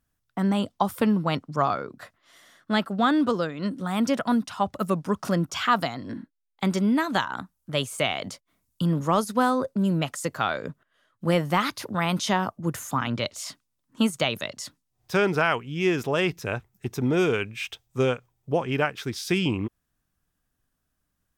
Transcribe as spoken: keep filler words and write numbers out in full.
and they often went rogue. Like one balloon landed on top of a Brooklyn tavern, and another, they said, in Roswell, New Mexico, where that rancher would find it. Here's David. Turns out, years later, it emerged that what he'd actually seen